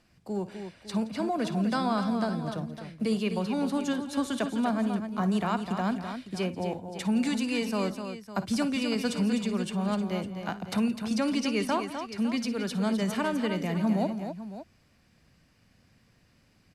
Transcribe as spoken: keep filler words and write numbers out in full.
정, 혐오를 정당화한다는 거죠. 근데 이게 뭐 성소수자뿐만 아니, 아니라 비단 이제 뭐 정규직에서 아, 비정규직에서 정규직으로 전환된 아, 정, 비정규직에서 정규직으로 전환된 사람들에 대한 혐오.